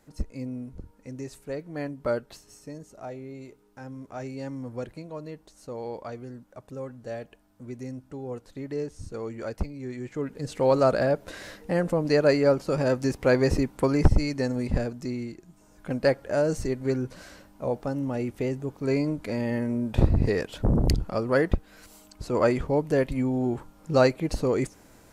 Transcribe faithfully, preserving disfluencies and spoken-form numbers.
in in this fragment, but since I am I am working on it, so I will upload that within two or three days. So you, I think you, you should install our app, and from there I also have this privacy policy. Then we have the contact us. It will open my Facebook link and here. Alright, so I hope that you like it. So if